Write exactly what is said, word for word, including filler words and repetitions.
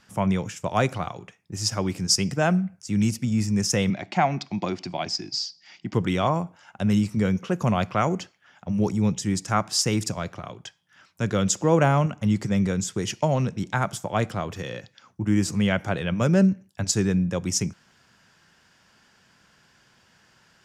from the option for iCloud. This is how we can sync them. So you need to be using the same account on both devices. You probably are. And then you can go and click on iCloud. And what you want to do is tap Save to iCloud. Then go and scroll down and you can then go and switch on the apps for iCloud here. We'll do this on the iPad in a moment. And so then they'll be synced.